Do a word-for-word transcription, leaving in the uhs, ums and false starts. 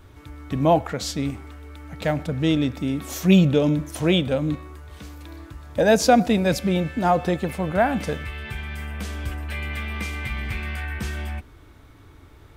democracy, accountability, freedom, freedom. And that's something that's being now taken for granted.